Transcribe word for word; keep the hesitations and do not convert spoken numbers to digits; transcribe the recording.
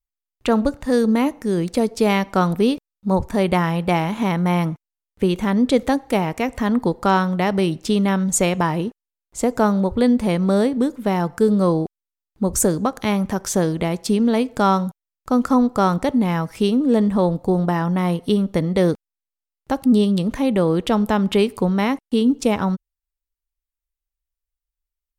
Trong bức thư Mark gửi cho cha còn viết, một thời đại đã hạ màn. Vị thánh trên tất cả các thánh của con đã bị chia năm xẻ bảy. Sẽ còn một linh thể mới bước vào cư ngụ. Một sự bất an thật sự đã chiếm lấy con. Con không còn cách nào khiến linh hồn cuồng bạo này yên tĩnh được. Tất nhiên những thay đổi trong tâm trí của Mark khiến cha ông